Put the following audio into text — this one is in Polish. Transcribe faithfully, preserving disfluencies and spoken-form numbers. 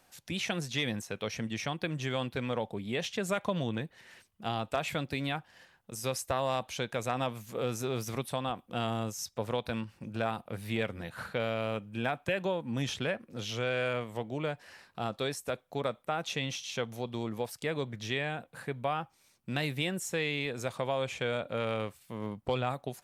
W tysiąc dziewięćset osiemdziesiątym dziewiątym roku, jeszcze za komuny, ta świątynia została przekazana, w, zwrócona z powrotem dla wiernych. Dlatego myślę, że w ogóle to jest akurat ta część obwodu lwowskiego, gdzie chyba najwięcej zachowało się Polaków,